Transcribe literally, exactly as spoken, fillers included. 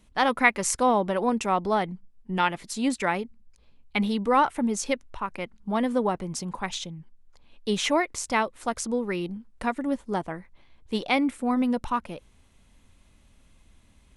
That'll crack a skull, but it won't draw blood. Not if it's used right." And he brought from his hip pocket one of the weapons in question. A short, stout, flexible reed, covered with leather, the end forming a pocket.